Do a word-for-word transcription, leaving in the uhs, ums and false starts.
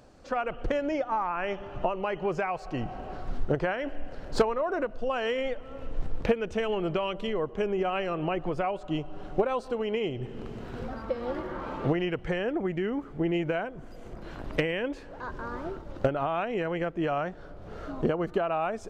Try to pin the eye on Mike Wazowski. Okay? So in order to play Pin the Tail on the Donkey or Pin the Eye on Mike Wazowski, what else do we need? A pin. We need a pin. We do. We need that. And? An eye. An eye. Yeah, we got the eye. Yeah, we've got eyes.